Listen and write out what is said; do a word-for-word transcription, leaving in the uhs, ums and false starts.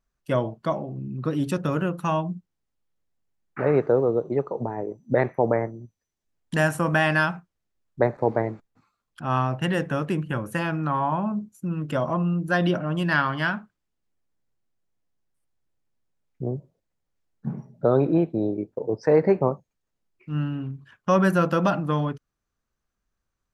Kiểu cậu gợi ý cho tớ được không? Đấy thì tớ vừa gợi ý cho cậu bài Band for Band. Dance for Band á? Band for Band. Ờ, thế để tớ tìm hiểu xem nó ừ, kiểu âm giai điệu nó như nào nhá. Ừ. Tớ nghĩ thì cậu sẽ thích thôi. Ừ. Thôi bây giờ tớ bận rồi.